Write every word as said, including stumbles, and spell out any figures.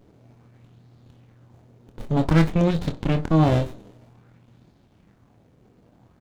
Смотреть мультик про коал.